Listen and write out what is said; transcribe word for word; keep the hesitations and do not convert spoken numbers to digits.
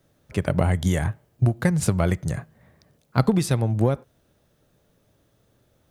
kita bahagia, bukan sebaliknya. Aku bisa membuat